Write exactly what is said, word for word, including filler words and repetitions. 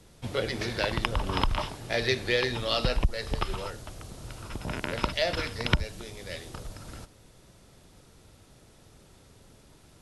But anyway, that is not true. As if there is no other place in the world. And everything they are doing in animals.